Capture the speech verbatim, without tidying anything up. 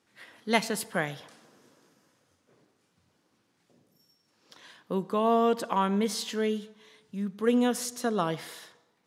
Let us pray. O God, our mystery, you bring us to life.